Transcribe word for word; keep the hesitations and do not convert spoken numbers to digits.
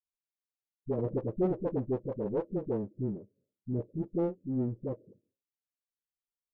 La vegetación está compuesta por bosques de encinas, mezquite y huizache.